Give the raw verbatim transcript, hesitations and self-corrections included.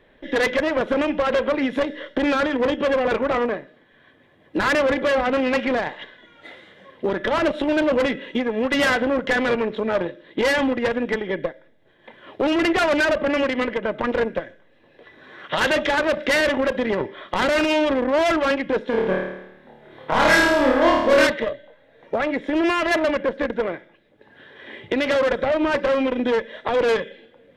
திரைக்கதை, வசனம், பாடல்கள், இசை, பின்னாளில் ஒளிப்பதிவாளர் கூட அவனு. நானே ஒளிப்பதிவாளர் நினைக்கல. ஒரு கால சூழ்நிலை ஒளி இது முடியாதுன்னு ஒரு கேமராமேன் சொன்னாரு. ஏன் முடியாதுன்னு கேள்வி கேட்டேன். உன் முடிஞ்சா உன்னால பண்ண முடியுமான்னு கேட்டேன். பண்றேன்ட்ட. அதுக்காக கேர் கூட தெரியும். அறுநூறு ரோல் வாங்கி டெஸ்ட் எடுத்தேன். அறுநூறு ரோல் வாங்கி சினிமாவே நம்ம டெஸ்ட் எடுத்துவேன். இன்னைக்கு அவரோட தவமா தவம் இருந்து அவரு